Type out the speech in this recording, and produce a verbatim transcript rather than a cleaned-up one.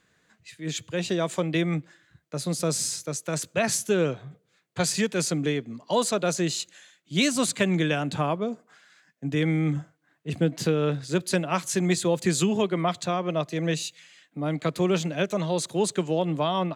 Ich spreche ja von dem, dass uns das, dass das Beste passiert ist im Leben. Außer, dass ich Jesus kennengelernt habe, indem ich mit siebzehn, achtzehn mich so auf die Suche gemacht habe, nachdem ich in meinem katholischen Elternhaus groß geworden war und